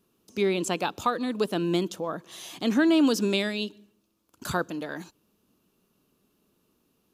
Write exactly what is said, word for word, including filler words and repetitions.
experience, I got partnered with a mentor, and her name was Mary Carpenter.